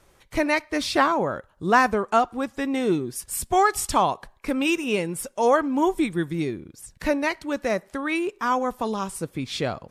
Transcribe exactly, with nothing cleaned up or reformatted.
Connect the shower, lather up with the news, sports talk, comedians, or movie reviews. Connect with that three-hour philosophy show.